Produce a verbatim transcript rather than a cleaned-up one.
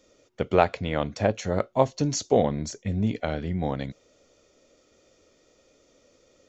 The black neon tetra often spawns in the early morning.